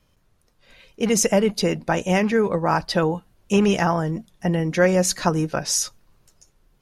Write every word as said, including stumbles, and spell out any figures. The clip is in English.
It is edited by Andrew Arato, Amy Allen and Andreas Kalyvas.